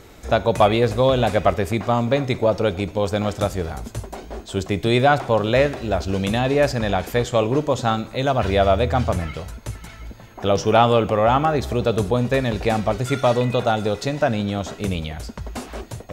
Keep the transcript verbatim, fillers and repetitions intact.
Esta Copa Viesgo en la que participan veinticuatro equipos de nuestra ciudad. Sustituidas por L E D las luminarias en el acceso al Grupo San en la barriada de Campamento. Clausurado el programa Disfruta tu puente, en el que han participado un total de ochenta niños y niñas.